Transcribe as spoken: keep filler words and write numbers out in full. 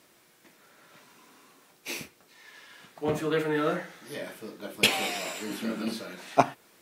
One feel different than the other? Yeah, I feel, definitely feel a lot looser on this side.